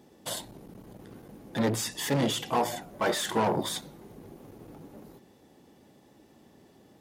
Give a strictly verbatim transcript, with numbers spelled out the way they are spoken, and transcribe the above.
And it's finished off by scrolls.